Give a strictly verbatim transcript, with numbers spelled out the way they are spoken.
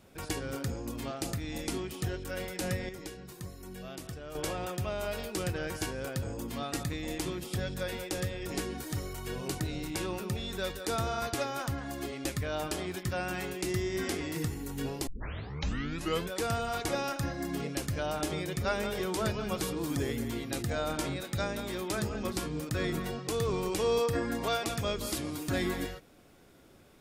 Gaga inamkamir kaya wan masuday inamkamir kaya wan masuday oh wan masuday